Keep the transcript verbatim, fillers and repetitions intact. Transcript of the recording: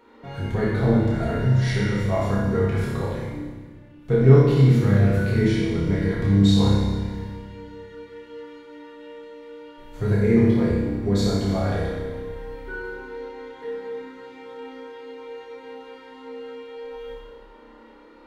The bright color pattern should have offered no difficulty, but no key for identification would make it a boom slang. For the anal plate was undivided.